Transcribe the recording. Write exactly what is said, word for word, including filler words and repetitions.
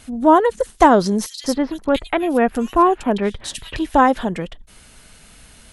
one of the thousands that isn't worth anywhere from five hundred to twenty-five hundred.